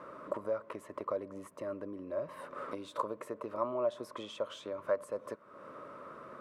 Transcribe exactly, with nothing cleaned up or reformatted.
découvert que cette école existait en deux mille neuf et je trouvais que c'était vraiment la chose que j'ai cherchée en fait, cette